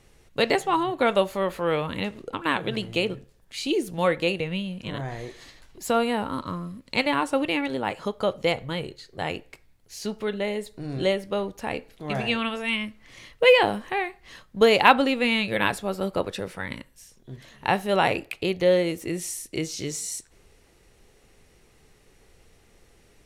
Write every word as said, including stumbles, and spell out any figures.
But that's my homegirl though, for for real. And if, I'm not really mm-hmm. gay. She's more gay than me, you know. Right. So yeah, uh, uh-uh. uh. And then also we didn't really like hook up that much, like super les mm. lesbo type. Right. If you get what I'm saying. But yeah, her. But I believe in you're not supposed to hook up with your friends. Mm-hmm. I feel like it does. It's it's just.